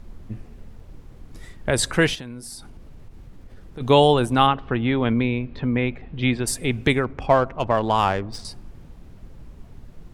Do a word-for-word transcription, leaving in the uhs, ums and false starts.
As Christians, the goal is not for you and me to make Jesus a bigger part of our lives.